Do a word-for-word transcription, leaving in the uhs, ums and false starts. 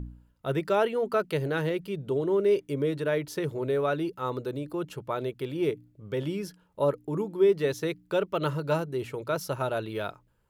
अधिकारियों का कहना है कि दोनों ने इमेज राइट से होने वाली आमदनी को छुपाने के लिए बेलीज़ और उरुग्वे जैसे कर पनाहगाह देशों का सहारा लिया।